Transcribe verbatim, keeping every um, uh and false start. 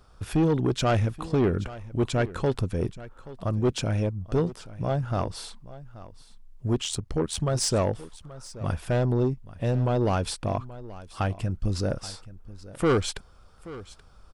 The field which I have cleared, which I cultivate, on which I have built my house, which supports myself, my family, and my livestock, I can possess. First,